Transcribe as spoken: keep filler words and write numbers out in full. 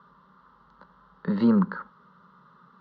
винг